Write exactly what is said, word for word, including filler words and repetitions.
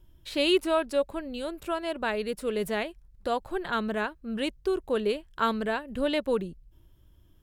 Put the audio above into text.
সেই জ্বর যখন নিয়ন্ত্রণের বাইরে চলে যায়, তখন আমরা মৃত্যুর কোলে আমরা ঢলে পড়ি।